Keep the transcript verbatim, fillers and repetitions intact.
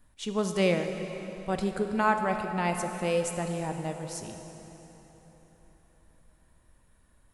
She was there, but he could not recognize a face that he had never seen.